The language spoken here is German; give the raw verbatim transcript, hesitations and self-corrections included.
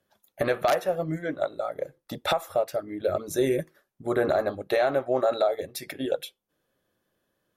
Eine weitere Mühlenanlage, die Paffrather Mühle am See, wurde in eine moderne Wohnanlage integriert.